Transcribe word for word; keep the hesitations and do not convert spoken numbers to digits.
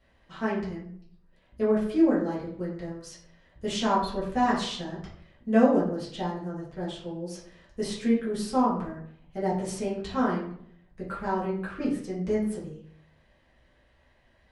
Behind him, there were fewer lighted windows. The shops were fast shut. No one was chatting on the thresholds. The street grew somber, and at the same time, the crowd increased in density.